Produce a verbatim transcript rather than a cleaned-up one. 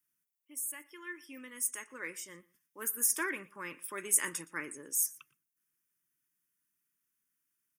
His secular humanist declaration was the starting point for these enterprises.